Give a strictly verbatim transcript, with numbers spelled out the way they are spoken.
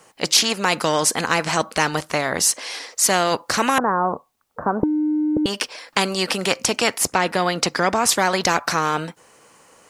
achieve my goals and I've helped them with theirs. So come on out, come speak, and you can get tickets by going to girl boss rally dot com